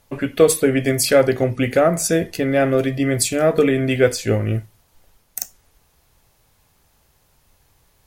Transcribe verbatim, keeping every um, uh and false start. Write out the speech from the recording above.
Sono piuttosto evidenziate complicanze che ne hanno ridimensionato le indicazioni.